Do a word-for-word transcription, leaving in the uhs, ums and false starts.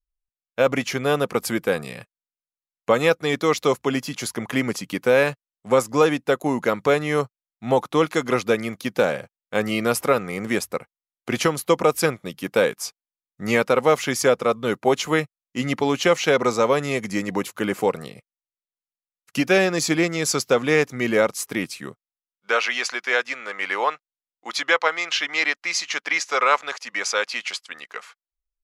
обречена на процветание. Понятно и то, что в политическом климате Китая возглавить такую компанию мог только гражданин Китая, а не иностранный инвестор, причем стопроцентный китаец, не оторвавшийся от родной почвы и не получавший образование где-нибудь в Калифорнии. В Китае население составляет миллиард с третью. Даже если ты один на миллион, у тебя по меньшей мере тысяча триста равных тебе соотечественников.